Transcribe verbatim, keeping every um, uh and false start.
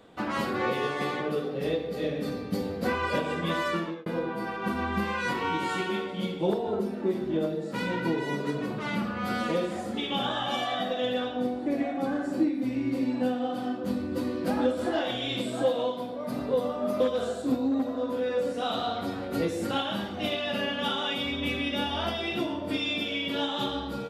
Es mi madre, la mujer más divina. Dios la hizo con toda su nobleza. Es tan tierna y mi vida ilumina.